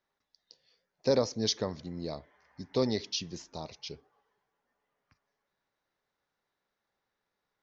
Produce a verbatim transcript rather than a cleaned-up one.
"Teraz mieszkam w nim ja, i to niech ci wystarczy."